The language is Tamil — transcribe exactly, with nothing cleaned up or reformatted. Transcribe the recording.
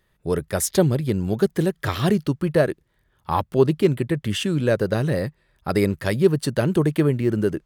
ஒரு கஸ்டமர் என் முகத்துல காறி துப்பிட்டாரு, அப்போதைக்கு என்கிட்ட டிஷ்யூ இல்லாததால அத என் கைய வச்சு தான் துடைக்க வேண்டியிருந்தது.